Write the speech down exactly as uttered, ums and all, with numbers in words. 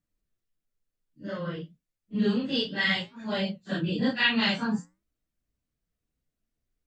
Rồi, nướng thịt này, xong rồi chuẩn bị nước canh này, xong